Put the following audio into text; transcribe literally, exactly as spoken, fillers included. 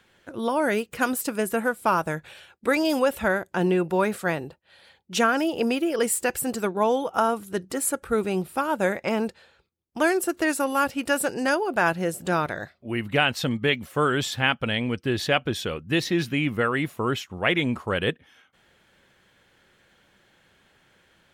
Laurie comes to visit her father, bringing with her a new boyfriend. Johnny immediately steps into the role of the disapproving father and learns that there's a lot he doesn't know about his daughter. We've got some big firsts happening with this episode. This is the very first writing credit